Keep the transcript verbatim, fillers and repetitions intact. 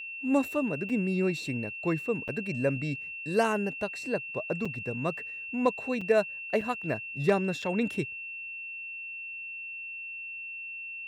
ꯃꯐꯝ ꯑꯗꯨꯒꯤ ꯃꯤꯑꯣꯏꯁꯤꯡꯅ ꯀꯣꯏꯐꯝ ꯑꯗꯨꯒꯤ ꯂꯝꯕꯤ ꯂꯥꯟꯅ ꯇꯥꯛꯁꯤꯜꯂꯛꯄ ꯑꯗꯨꯒꯤꯗꯃꯛ ꯃꯈꯣꯏꯗ ꯑꯩꯍꯥꯛꯅ ꯌꯥꯝꯅ ꯁꯥꯎꯅꯤꯡꯈꯤ ꯫